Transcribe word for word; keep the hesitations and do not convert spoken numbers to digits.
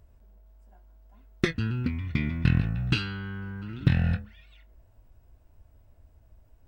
辛かった。